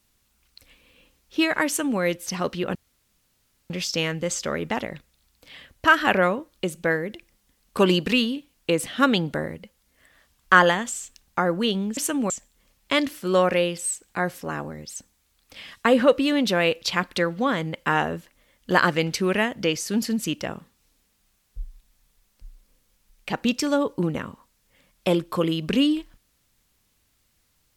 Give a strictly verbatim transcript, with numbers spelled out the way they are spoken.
Here are some words to help you understand this story better. Pájaro is bird. Colibrí is hummingbird. Alas are wings, some words, and flores are flowers. I hope you enjoy chapter one of La aventura de Zunzuncito. Capítulo uno. El colibrí